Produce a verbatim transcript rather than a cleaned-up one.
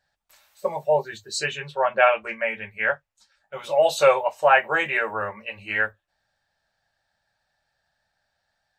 Some of Halsey's decisions were undoubtedly made in here. There was also a flag radio room in here.